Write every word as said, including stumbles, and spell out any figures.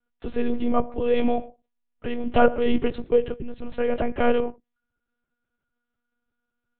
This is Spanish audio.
Entonces de última podemos preguntar por el presupuesto que no se nos salga tan caro.